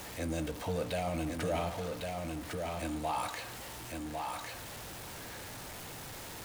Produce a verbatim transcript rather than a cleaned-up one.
and then to pull it down and, and drop, pull it down and drop and lock and lock.